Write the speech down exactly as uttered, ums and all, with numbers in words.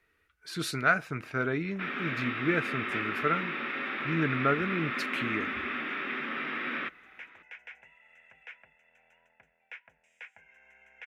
S usenɛet n tarrayin i d-yewwi ad tent-ḍefren yinelmaden imttekkiyen.